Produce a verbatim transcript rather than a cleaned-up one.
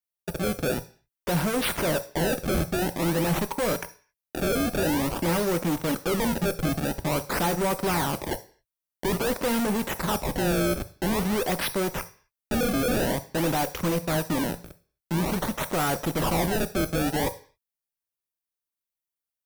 The hosts are all people and Vanessa Quirk. Now working for an urban people called Sidewalk Lab. They break down the week's top stories, interview experts, and in about twenty-five minutes. You can subscribe to the Sidewalk People